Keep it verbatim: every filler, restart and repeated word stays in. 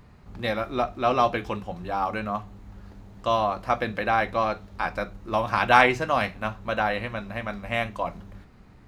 เนี่ยแล้วแล้วเราเป็นคนผมยาวด้วยเนาะก็ถ้าเป็นไปได้ก็อาจจะลองหาไดซะหน่อยนะมาไดให้มันให้มันแห้งก่อน